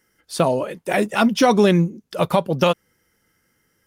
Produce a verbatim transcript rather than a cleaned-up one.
So I, I'm juggling a couple dozen